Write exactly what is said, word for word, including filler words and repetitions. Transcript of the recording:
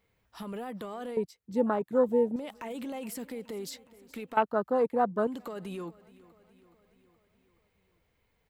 हमरा डर अछि जे माइक्रोवेवमे आगि लागि सकैत अछि। कृपा क के एकरा बन्द क दियौक।